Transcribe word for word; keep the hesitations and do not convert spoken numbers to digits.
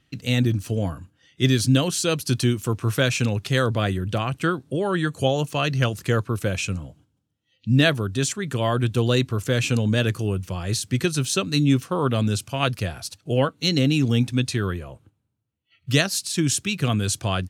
and inform. It is no substitute for professional care by your doctor or your qualified healthcare professional. Never disregard or delay professional medical advice because of something you've heard on this podcast or in any linked material. Guests who speak on this podcast